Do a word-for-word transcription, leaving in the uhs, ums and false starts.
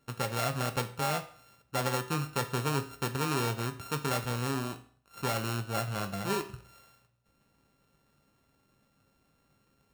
C'est ça, là, je m'appelle pas. La vérité, jusqu'à ce jour, c'était drôle et heureux. Puis ça, c'est la journée où je suis allé voir ma mère. Oui.